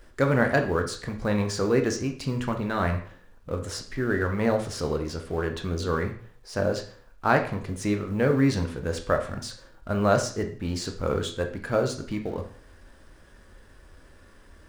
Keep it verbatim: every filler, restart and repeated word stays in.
Governor Edwards, complaining so late as eighteen twenty-nine of the superior mail facilities afforded to Missouri, says, "I can conceive of no reason for this preference, unless it be supposed that because the people of